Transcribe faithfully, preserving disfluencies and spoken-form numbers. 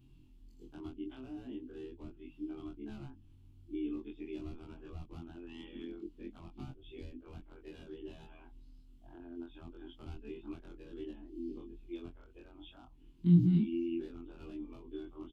la matinada, entre cuatro y cinco de la matinada, y lo que seria la zona de la plana de, de Calafat, o sigui, entre la carretera vella eh, nacional tres cents quaranta, diguéssim, la carretera vella, i el que seria la carretera nacional. Uh -huh. I bé, doncs ara l'última informació